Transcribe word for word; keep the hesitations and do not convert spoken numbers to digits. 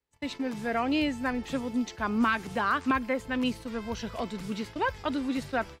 Jesteśmy w Weronie, jest z nami przewodniczka Magda. Magda jest na miejscu we Włoszech od dwudziestu lat. Od dwudziestu lat